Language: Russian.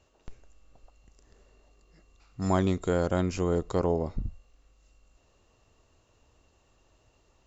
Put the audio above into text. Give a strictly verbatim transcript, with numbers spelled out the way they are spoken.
маленькая оранжевая корова